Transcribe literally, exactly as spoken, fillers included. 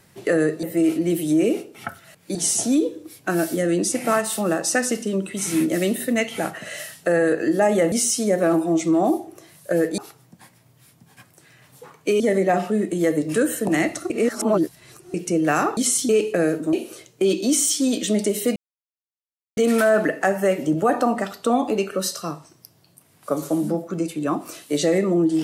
Euh, il y avait l'évier. Ici, euh, il y avait une séparation là. Ça, c'était une cuisine. Il y avait une fenêtre là. Euh, là, il y avait, ici, il y avait un rangement. Euh, et il y avait la rue et il y avait deux fenêtres. Et était là. Ici, et, euh, bon, et ici, je m'étais fait des meubles avec des boîtes en carton et des claustras, comme font beaucoup d'étudiants. Et j'avais mon lit.